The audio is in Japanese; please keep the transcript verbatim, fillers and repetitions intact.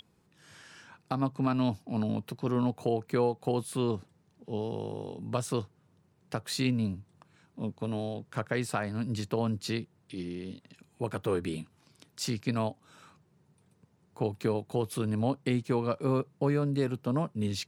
天熊 の, あのところの公共交通バスタクシー人このかかい祭の自動んち若とい便地域の公共交通にも影響が及んでいるとの認識